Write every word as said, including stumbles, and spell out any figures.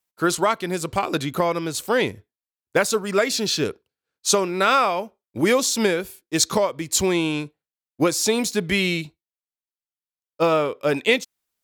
Chris Rock in his apology called him his friend. That's a relationship. So now Will Smith is caught between what seems to be uh, an inch.